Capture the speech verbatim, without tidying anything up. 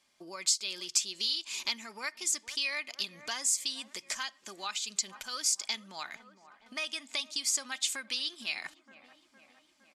Awards Daily T V, and her work has appeared in BuzzFeed, The Cut, The Washington Post, and more. Megan, thank you so much for being here.